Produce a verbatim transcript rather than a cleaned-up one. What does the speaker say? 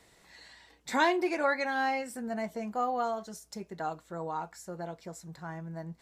trying to get organized, and then I think, oh, well, I'll just take the dog for a walk, so that'll kill some time. And then